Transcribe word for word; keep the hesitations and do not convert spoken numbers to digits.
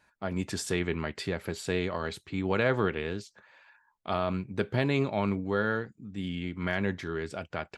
I need to save in my T F S A, R S P, whatever it is. Um, depending on where the manager is at that